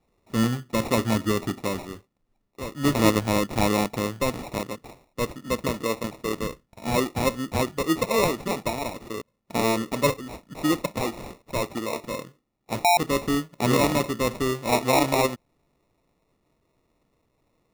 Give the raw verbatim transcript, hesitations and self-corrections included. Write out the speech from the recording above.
Hmm? That's like my guilty pleasure. Uh, this is a hard pineapple. That's, uh, that's, that's, that's my girlfriend's favorite. I, I, I, but it's, oh, it's not bad. Um, but she just likes spicy latte. I'm not a dirty. I'm not a dirty. I'm not a dirty.